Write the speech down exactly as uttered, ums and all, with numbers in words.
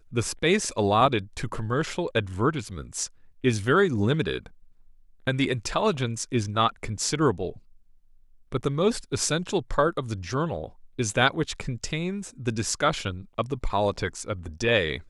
the space allotted to commercial advertisements is very limited, and the intelligence is not considerable. But the most essential part of the journal is that which contains the discussion of the politics of the day.